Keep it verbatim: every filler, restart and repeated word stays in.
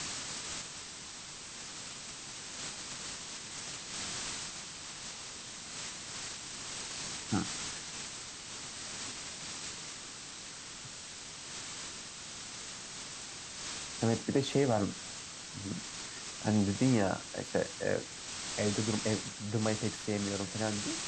Ha. Evet, bir de şey var. Hani dedin ya işte e, evde dur ev, durmayı pek sevmiyorum falan diye.